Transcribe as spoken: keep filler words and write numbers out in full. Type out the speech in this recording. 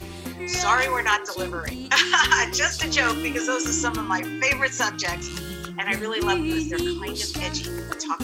Sorry we're not delivering. Just a joke, because those are some of my favorite subjects. And I really love them because they're kind of edgy. We talk